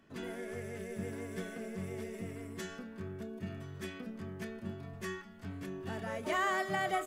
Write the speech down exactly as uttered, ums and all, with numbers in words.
Para allá la